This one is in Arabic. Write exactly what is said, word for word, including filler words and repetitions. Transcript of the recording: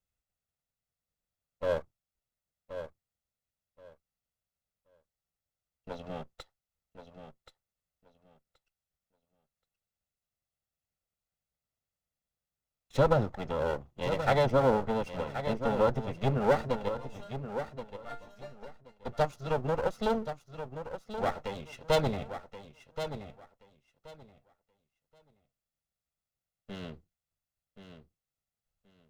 اه اه اه مظبوط مظبوط مظبوط مظبوط. شبه كده اه، يعني حاجه شبهه كده شويه. انت دلوقتي في الجيم لوحدك، دلوقتي في الجيم لوحدك دلوقتي في الجيم لوحدك ما بتعرفش تضرب نار اصلا، ما بتعرفش تضرب نار اصلا، وهتعيش هتعمل ايه؟ وهتعيش هتعمل ايه؟ وهتعيش هتعمل ايه؟ امم امم امم